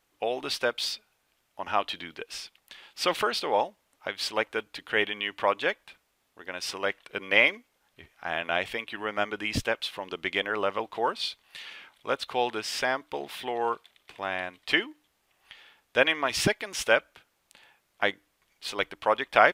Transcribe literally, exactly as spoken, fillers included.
all the steps on how to do this. So first of all, I've selected to create a new project. We're going to select a name, and I think you remember these steps from the beginner level course. Let's call this sample floor plan two. Then in my second step, I select the project type.